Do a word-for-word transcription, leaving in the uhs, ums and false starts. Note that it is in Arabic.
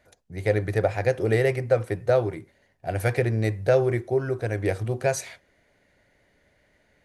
دي كانت بتبقى حاجات قليلة جدا في الدوري. انا فاكر ان الدوري كله كانوا بياخدوه كسح.